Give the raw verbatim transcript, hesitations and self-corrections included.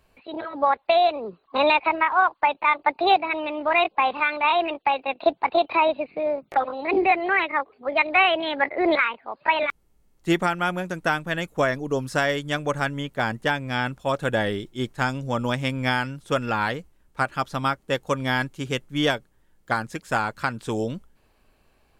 ซิโนโบเต้นนี่แหละคันว่าออกไปต่างประเทศหันมันบ่ได้ไปทางใดมันไปแต่ทิศประเทศไทยซื่อๆตรงเงินเดือนน้อยเขาบ่ยังได้นี่บัดอื่นหลายเขาไปละที่ผ่านมาเมืองต่างๆภายในแขวงอุดมไซยังบ่ทันมีการจ้างงานพอเท่าใดอีกทั้งหัวหน่วยแรงงานส่วนหลายผัดรับสมัครแต่คนงานที่เฮ็ดเวียกการศึกษาขั้นสูง